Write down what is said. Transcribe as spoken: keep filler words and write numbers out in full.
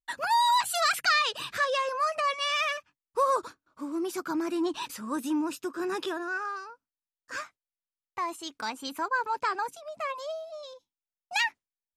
もう師走かい。早いもんだね。お、大晦日までに掃除もしとかなきゃな。あ、年越しそばも楽しみだね。